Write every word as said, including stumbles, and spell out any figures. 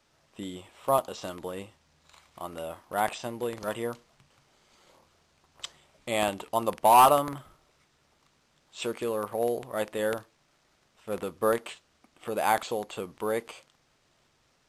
the front assembly on the rack assembly right here. And on the bottom circular hole right there for the brick, for the axle to brick,